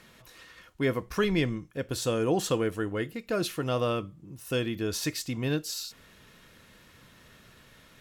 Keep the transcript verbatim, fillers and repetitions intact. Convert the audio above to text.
We have a premium episode also every week. It goes for another thirty to sixty minutes.